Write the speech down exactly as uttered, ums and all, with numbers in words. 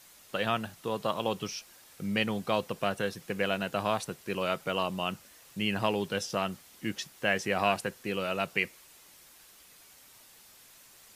mutta ihan tuolta aloitusmenun kautta pääsee sitten vielä näitä haastetiloja pelaamaan niin halutessaan yksittäisiä haastetiloja läpi.